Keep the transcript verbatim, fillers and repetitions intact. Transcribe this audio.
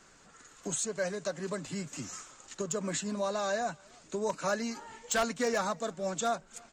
उससे पहले तकरीबन ठीक थी। तो जब मशीन वाला आया तो वो खाली चल के यहाँ पर पहुंचा